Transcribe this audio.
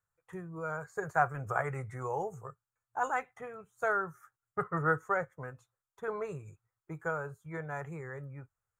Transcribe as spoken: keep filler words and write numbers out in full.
to, uh, since I've invited you over, I like to serve refreshments to me because you're not here and you